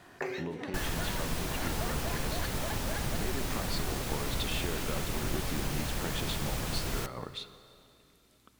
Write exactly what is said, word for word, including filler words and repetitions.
locations from which we broadcast, made it possible for us to share God's Word with you in these precious moments that are ours.